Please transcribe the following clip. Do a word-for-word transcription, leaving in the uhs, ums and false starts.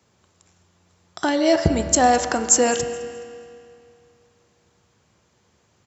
олег митяев концерт